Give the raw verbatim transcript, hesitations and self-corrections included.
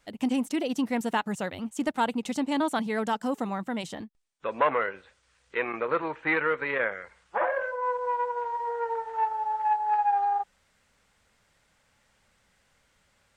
It contains two to eighteen grams of fat per serving. See the product nutrition panels on hero dot co for more information. The Mummers in the Little Theater of the Air.